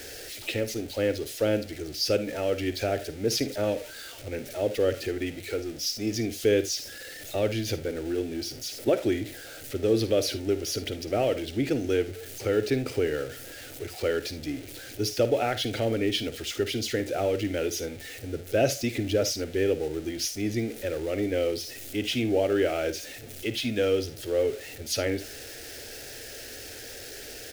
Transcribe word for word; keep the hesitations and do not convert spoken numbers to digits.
from canceling plans with friends because of sudden allergy attack, to missing out on an outdoor activity because of the sneezing fits. Allergies have been a real nuisance. Luckily, for those of us who live with symptoms of allergies, we can live Claritin Clear with Claritin D. This double-action combination of prescription-strength allergy medicine and the best decongestant available relieves sneezing and a runny nose, itchy, watery eyes, an itchy nose and throat, and sinus